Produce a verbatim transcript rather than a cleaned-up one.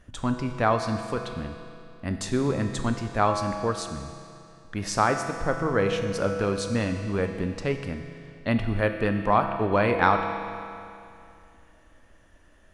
twenty thousand footmen, and two and twenty thousand horsemen, besides the preparations of those men who had been taken, and who had been brought away out